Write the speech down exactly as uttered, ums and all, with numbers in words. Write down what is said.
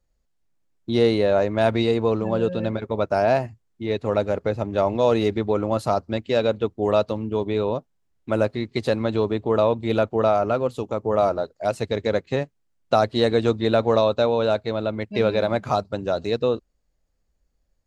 यही है भाई, मैं भी यही बोलूंगा जो तूने मेरे को बताया है। ये थोड़ा घर पे समझाऊंगा, और ये भी बोलूंगा साथ में कि अगर जो कूड़ा तुम जो भी हो, मतलब कि किचन में जो भी कूड़ा हो, गीला कूड़ा अलग और सूखा कूड़ा अलग ऐसे करके रखे, ताकि अगर जो गीला कूड़ा होता है वो जाके मतलब मिट्टी वगैरह हम्म। में खाद बन जाती है, तो